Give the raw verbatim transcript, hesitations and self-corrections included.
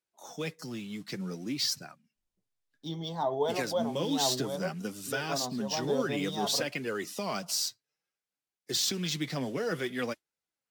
quickly you can release them. Y mis abuelos, because bueno, most mis of them, the vast majority of those secondary thoughts, as soon as you become aware of it, you're like,